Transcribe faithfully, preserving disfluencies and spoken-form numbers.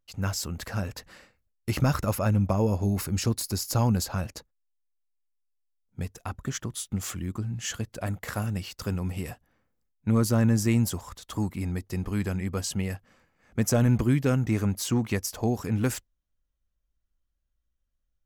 nass und kalt. Ich macht auf einem Bauerhof im Schutz des Zaunes Halt. Mit abgestutzten Flügeln schritt ein Kranich drin umher. Nur seine Sehnsucht trug ihn mit den Brüdern übers Meer, mit seinen Brüdern, deren Zug jetzt hoch in Lüft